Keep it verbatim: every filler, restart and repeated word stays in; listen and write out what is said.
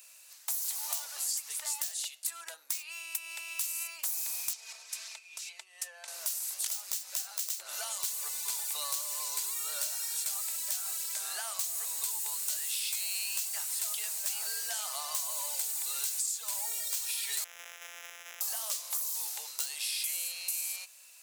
to all the things that you do to me. Yeah, talking about love removal, talking about love removal machine. Give me love, it's so shit. Love removal machine.